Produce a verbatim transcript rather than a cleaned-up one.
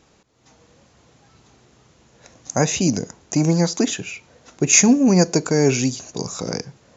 афина ты меня слышишь почему у меня такая жизнь плохая